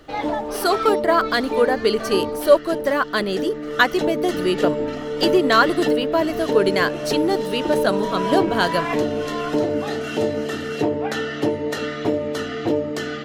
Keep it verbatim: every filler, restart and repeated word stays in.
Socotra అని కూడా పిలిచే సోకోత్రా అనేది అతిపెద్ద ద్వీపం. ఇది నాలుగు ద్వీపాలతో కూడిన చిన్న ద్వీప సమూహంలో భాగం.